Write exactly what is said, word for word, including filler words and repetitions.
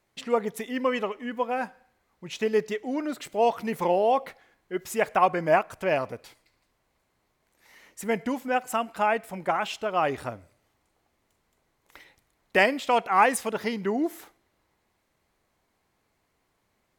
schauen sie immer wieder über und stellen die unausgesprochene Frage, ob sie auch bemerkt werden. Sie wollen die Aufmerksamkeit vom Gast erreichen. Dann steht eins der Kinder auf